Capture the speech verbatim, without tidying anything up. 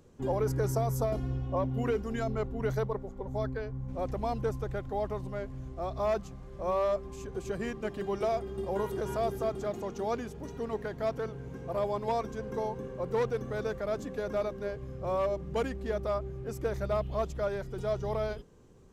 और इसके साथ साथ पूरे दुनिया में पूरे खैबर पख्तूनख्वा के तमाम डिस्ट्रिक्ट हेडक्वार्टर्स में आज शहीद नकीमुल्लाह और उसके साथ साथ चार सौ चौवालीस पुश्तूनों के कातिल रावनवार जिनको दो दिन पहले कराची की अदालत ने बरी किया था, इसके खिलाफ आज का ये एहतजाज हो रहा है।